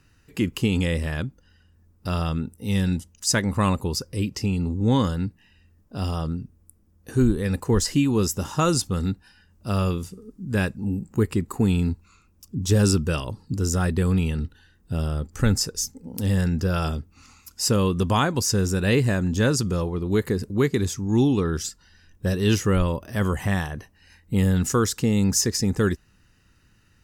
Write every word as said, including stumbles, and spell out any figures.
wicked King Ahab. Um, in Second Chronicles eighteen one, um, who, and of course he was the husband of that wicked queen Jezebel, the Zidonian uh, princess. And uh, so the Bible says that Ahab and Jezebel were the wicked, wickedest rulers that Israel ever had. In First Kings sixteen thirty,